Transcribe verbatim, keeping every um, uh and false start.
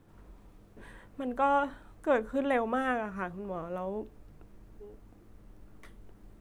มันก็เกิดขึ้นเร็วมากอะค่ะคุณหมอแล้ว